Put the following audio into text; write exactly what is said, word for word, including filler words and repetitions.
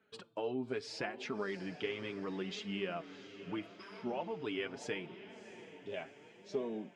oversaturated gaming release year we've probably ever seen. Yeah. So